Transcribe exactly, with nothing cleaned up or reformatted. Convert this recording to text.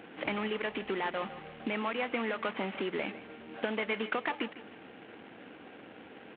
en un libro titulado Memorias de un loco sensible, donde dedicó capítulos